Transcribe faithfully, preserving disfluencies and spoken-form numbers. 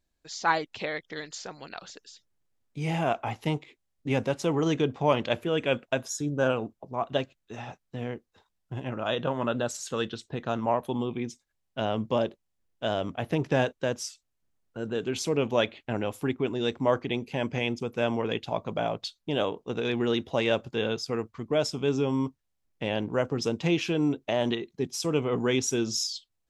a side character in someone else's. Yeah, I think yeah, that's a really good point. I feel like I've I've seen that a lot. Like there, I don't know. I don't want to necessarily just pick on Marvel movies, um, but um, I think that that's uh, that there's sort of like I don't know, frequently like marketing campaigns with them where they talk about you know they really play up the sort of progressivism and representation, and it, it sort of erases